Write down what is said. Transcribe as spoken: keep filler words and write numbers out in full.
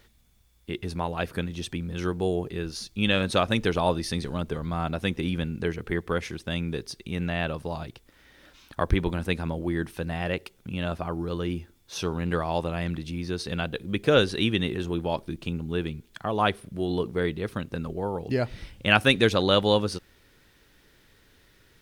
is my life going to just be miserable? Is, you know, and so I think there's all these things that run through our mind. I think that even there's a peer pressure thing that's in that of like, are people going to think I'm a weird fanatic, you know, if I really surrender all that I am to Jesus? And I, because even as we walk through kingdom living, our life will look very different than the world. Yeah. And I think there's a level of us